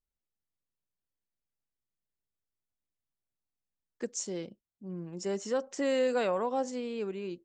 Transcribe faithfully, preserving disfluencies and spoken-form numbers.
그치. 음, 이제 디저트가 여러 가지 우리